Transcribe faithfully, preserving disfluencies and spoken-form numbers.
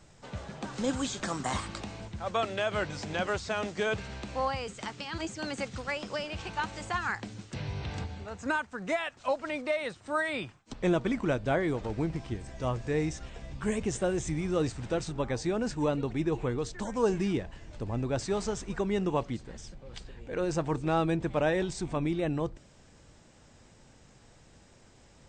Maybe we should come back. How about never? Does never sound good? Boys, a family swim is a great way to kick off the summer. Let's not forget, opening day is free. En la película Diary of a Wimpy Kid, Dog Days, Greg está decidido a disfrutar sus vacaciones jugando videojuegos todo el día, tomando gaseosas y comiendo papitas. Pero desafortunadamente para él, su familia no